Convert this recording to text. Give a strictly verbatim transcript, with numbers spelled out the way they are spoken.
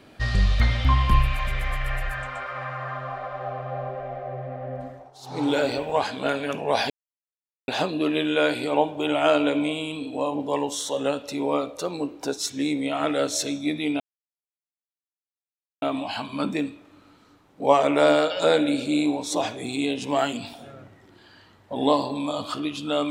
بسم الله الرحمن الرحيم. الحمد لله رب العالمين، وأفضل الصلاة وأتم التسليم على سيدنا محمد وعلى آله وصحبه أجمعين. اللهم أخرجنا